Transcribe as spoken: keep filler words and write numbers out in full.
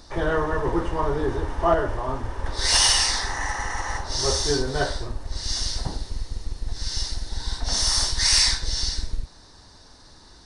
Can't ever remember which one of these it fires on. Must be the next one.